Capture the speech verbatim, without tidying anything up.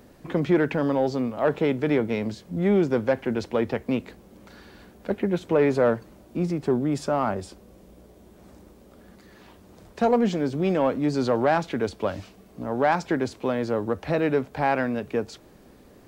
Computer terminals and arcade video games use the vector display technique. Vector displays are easy to resize. Television as we know it uses a raster display. A raster display is a repetitive pattern that gets